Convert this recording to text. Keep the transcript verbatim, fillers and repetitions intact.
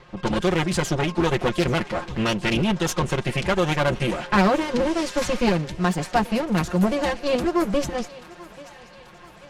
Automotor revisa su vehículo de cualquier marca. Mantenimientos con certificado de garantía. Ahora nueva exposición, más espacio, más comodidad y el nuevo Business.